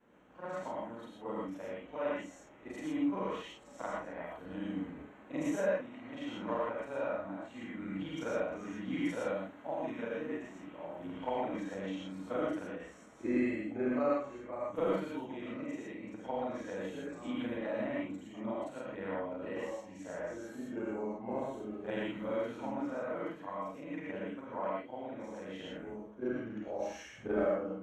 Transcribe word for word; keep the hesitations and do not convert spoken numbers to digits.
press conference won't take place. It's being pushed Saturday afternoon. Instead, the Commission rapporteur, Mathieu Pieper, was a U-turn on the validity of the polling station's voter list. Voters will be admitted into polling stations even if their names do not appear on the list, he says. They can vote as long as their vote cards indicate the right polling station.